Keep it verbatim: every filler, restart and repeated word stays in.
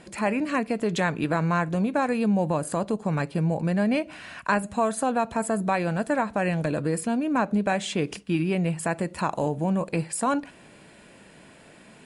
ترین حرکت جمعی و مردمی برای مواسات و کمک مؤمنانه از پارسال و پس از بیانات رهبر انقلاب اسلامی مبنی بر شکلگیری نهضت تعاون و احسان